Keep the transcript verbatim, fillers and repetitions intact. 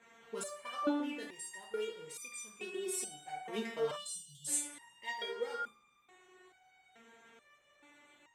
was probably the discovery in six hundred B C by Greek philosophers that the road